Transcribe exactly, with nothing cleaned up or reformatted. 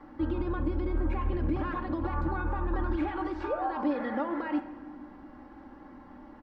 Be getting my dividends and stacking a bit. Gotta go back to where I'm from to mentally handle this shit. Cause I've been to nobody.